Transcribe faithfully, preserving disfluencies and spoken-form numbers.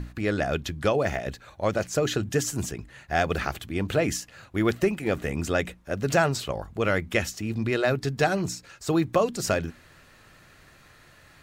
be allowed to go ahead, or that social distancing uh, would have to be in place. We were thinking of things like uh, the dance floor. Would our guests even be allowed to dance? So we've both decided